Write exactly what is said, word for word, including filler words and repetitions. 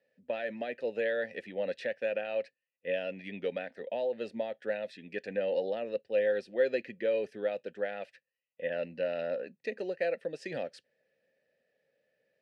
by Michael there if you want to check that out. And you can go back through all of his mock drafts. You can get to know a lot of the players, where they could go throughout the draft, and uh, take a look at it from a Seahawks